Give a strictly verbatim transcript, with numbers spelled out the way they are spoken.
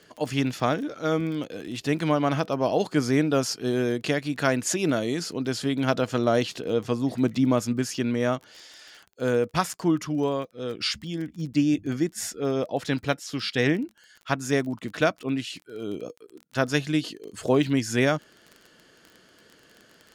Auf jeden Fall. Ähm, ich denke mal, man hat aber auch gesehen, dass äh, Kerki kein Zehner ist und deswegen hat er vielleicht äh, versucht, mit Dimas ein bisschen mehr äh, Passkultur, äh, Spielidee, Witz äh, auf den Platz zu stellen. Hat sehr gut geklappt und ich äh, tatsächlich freue ich mich sehr,